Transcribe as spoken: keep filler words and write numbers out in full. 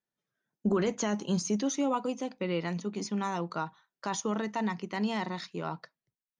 Guretzat, instituzio bakoitzak bere erantzukizuna dauka, kasu horretan Akitania erregioak.